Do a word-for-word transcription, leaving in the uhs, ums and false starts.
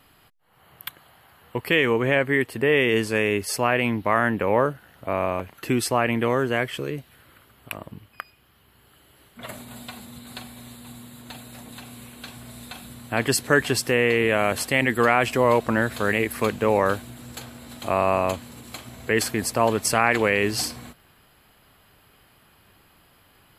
Okay, what we have here today is a sliding barn door, uh, two sliding doors actually. Um, I just purchased a uh, standard garage door opener for an eight foot door. Uh, basically installed it sideways.